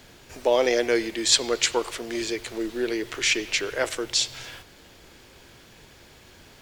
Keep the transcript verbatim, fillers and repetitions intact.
Bonnie, I know you do so much work for music, and we really appreciate your efforts.